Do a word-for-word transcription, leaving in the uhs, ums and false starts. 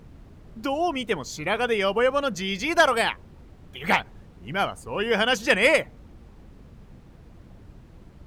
どう見ても白髪でヨボヨボのジジイだろが。っていうか今はそういう話じゃねえ。